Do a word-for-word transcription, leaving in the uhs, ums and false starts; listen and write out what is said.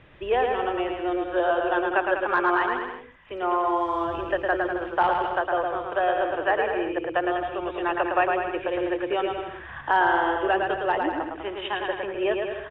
dia, no només doncs, durant un cap de setmana a l'any, sinó intentar doncs, estar al costat dels nostres empresaris i intentar també doncs, promocionar campanyes i diferents accions eh, durant tot l'any, cent seixanta-cinc dies,